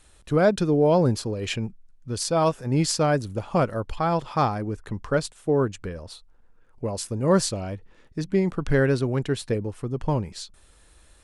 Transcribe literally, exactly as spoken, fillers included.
To add to the wall insulation, the south and east sides of the hut are piled high with compressed forage bales, whilst the north side is being prepared as a winter stable for the ponies.